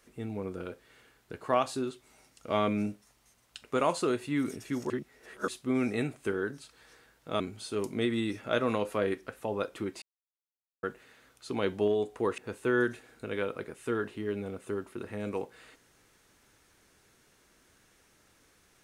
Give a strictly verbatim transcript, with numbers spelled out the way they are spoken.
in one of the the crosses. Um, but also if you if you work your spoon in thirds, um, so maybe I don't know if I, I follow that to a T. So my bowl portion a third, then I got like a third here, and then a third for the handle.